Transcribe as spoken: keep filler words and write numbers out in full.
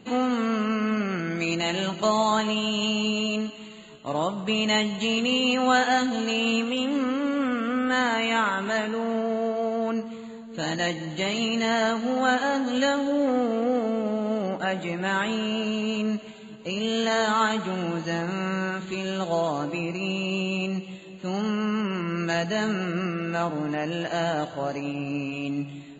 من القالين رب نجني وأهلي مما يعملون فنجيناه وأهله أجمعين إلا عجوزا في الغابرين ثم دمرنا الآخرين